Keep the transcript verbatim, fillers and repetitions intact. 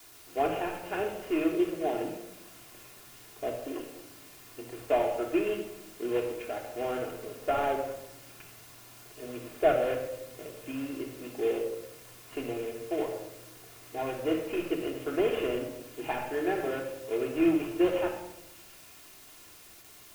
one half times two is one, plus b. And to solve for b, we will subtract one on both sides, and we discover that b is equal to negative four. Now with this piece of information, we have to remember what we do, we still have